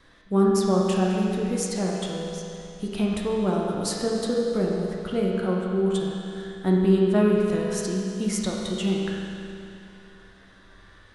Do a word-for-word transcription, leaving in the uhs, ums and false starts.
Once, while travelling through his territories, he came to a well that was filled to the brim with clear cold water, and being very thirsty, he stopped to drink.